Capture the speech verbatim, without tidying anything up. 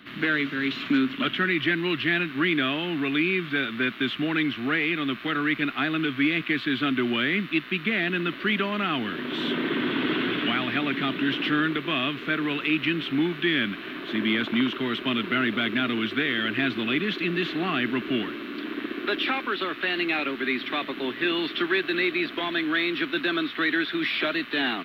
very, very smoothly. Attorney General Janet Reno relieved uh, that this morning's raid on the Puerto Rican island of Vieques is underway. It began in the pre-dawn hours. While helicopters churned above, federal agents moved in. C B S News correspondent Barry Bagnato is there and has the latest in this live report. The choppers are fanning out over these tropical hills to rid the Navy's bombing range of the demonstrators who shut it down.